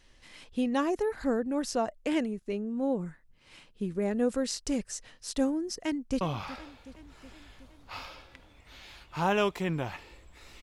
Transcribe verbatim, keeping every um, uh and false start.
He neither heard nor saw anything more. He ran over sticks, stones and ditches. Oh. Hallo Kinder,